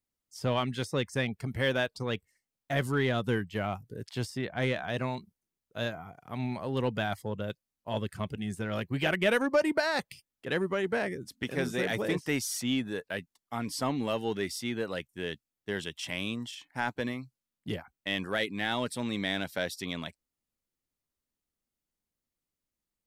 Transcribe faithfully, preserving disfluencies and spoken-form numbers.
So I'm just like saying, compare that to like every other job. It's just, I, I don't, I, I'm a little baffled at all the companies that are like, we got to get everybody back, get everybody back. It's because they, I think they see that I, on some level, they see that like the, there's a change happening. Yeah. And right now it's only manifesting in like